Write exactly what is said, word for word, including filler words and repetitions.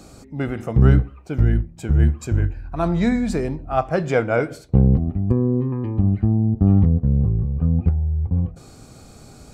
moving from root to root to root to root. And I'm using arpeggio notes